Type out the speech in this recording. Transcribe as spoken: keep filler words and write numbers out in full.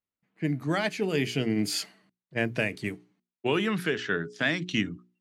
Congratulations and thank you. William Fisher, thank you.